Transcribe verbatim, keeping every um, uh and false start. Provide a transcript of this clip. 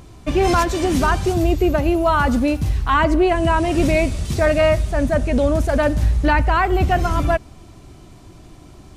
देखिए हिमांशु, जिस बात की उम्मीद थी वही हुआ आज भी। आज भी हंगामे की बेट चढ़ गए संसद के दोनों सदन, प्लेकार्ड लेकर वहां पर